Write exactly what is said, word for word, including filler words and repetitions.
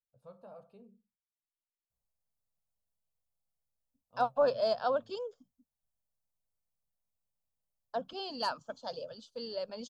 اتفرجت على اركين. اه اور اتفرجت على اور اركين. كينج. اركين لا ما اتفرجتش عليه، ماليش في ال- ماليش